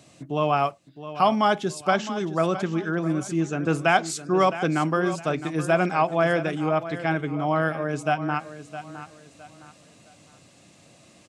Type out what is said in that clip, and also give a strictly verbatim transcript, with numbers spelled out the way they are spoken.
blowout. blowout How much, especially How much, relatively especially early in the season, does that screw up the numbers? Like, is that an outlier that you have to kind of ignore, or is that not?